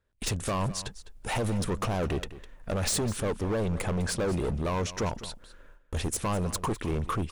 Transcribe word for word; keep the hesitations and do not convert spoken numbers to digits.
It advanced, the heavens were clouded, and I soon felt the rain coming slowly in large drops, but its violence quickly increased.